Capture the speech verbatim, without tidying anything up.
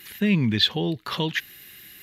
thing, this whole culture